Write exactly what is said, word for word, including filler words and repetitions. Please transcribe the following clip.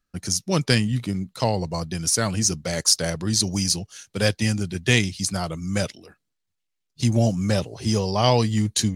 Because one thing you can call about Dennis Allen, he's a backstabber, he's a weasel, but at the end of the day, he's not a meddler. He won't meddle. He'll allow you to